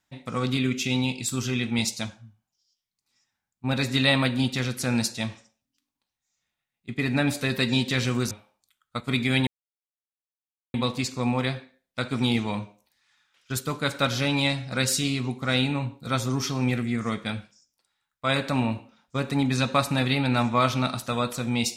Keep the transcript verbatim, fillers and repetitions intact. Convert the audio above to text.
проводили учения и служили вместе. Мы разделяем одни и те же ценности. И перед нами встают одни и те же вызовы, как в регионе Балтийского моря, так и вне его. Жестокое вторжение России в Украину разрушило мир в Европе. Поэтому в это небезопасное время нам важно оставаться вместе.